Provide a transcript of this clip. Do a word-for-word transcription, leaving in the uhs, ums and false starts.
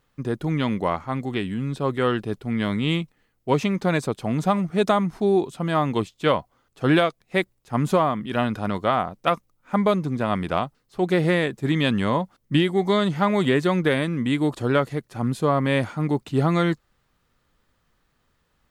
대통령과 한국의 윤석열 대통령이 워싱턴에서 정상회담 후 서명한 것이죠. 전략 핵 잠수함이라는 단어가 딱 한 번 등장합니다. 소개해드리면요. 미국은 향후 예정된 미국 전략 핵 잠수함의 한국 기항을